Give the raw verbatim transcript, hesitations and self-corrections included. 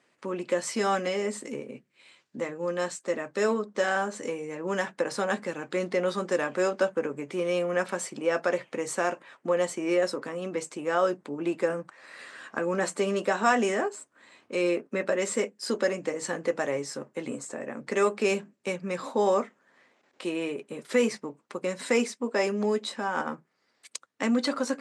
publicaciones eh, de algunas terapeutas, eh, de algunas personas que de repente no son terapeutas, pero que tienen una facilidad para expresar buenas ideas o que han investigado y publican algunas técnicas válidas. Eh, me parece súper interesante para eso el Instagram. Creo que es mejor que eh, Facebook, porque en Facebook hay mucha, hay muchas cosas